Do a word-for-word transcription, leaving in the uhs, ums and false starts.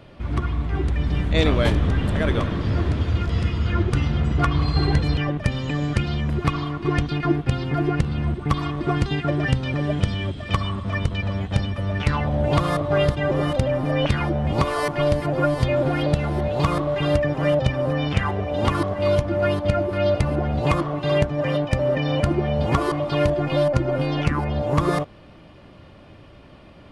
Anyway, I gotta go.